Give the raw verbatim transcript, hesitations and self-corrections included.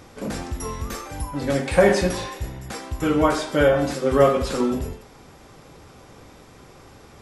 I'm just going to coat it, a bit of white spray onto the rubber tool.